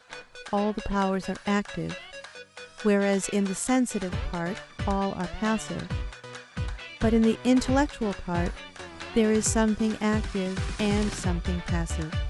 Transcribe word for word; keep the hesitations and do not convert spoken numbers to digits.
all the powers are active, whereas in the sensitive part, all are passive. But in the intellectual part, there is something active and something passive.